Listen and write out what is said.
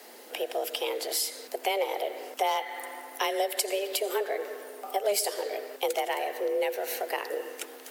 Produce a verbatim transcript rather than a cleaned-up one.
people of Kansas, but then added that I live to be two hundred, at least one hundred, and that I have never forgotten